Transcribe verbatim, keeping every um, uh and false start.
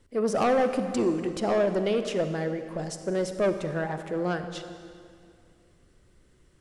It was all I could do to tell her the nature of my request when I spoke to her after lunch.